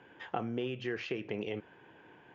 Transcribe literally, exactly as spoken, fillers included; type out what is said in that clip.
a major shaping impact